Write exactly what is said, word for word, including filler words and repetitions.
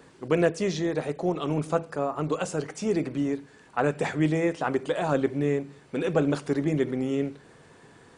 وبالنتيجة رح يكون قانون فتكا عنده أثر كتير كبير على التحويلات اللي عم يتلقاها لبنان من قبل المغتربين اللبنانيين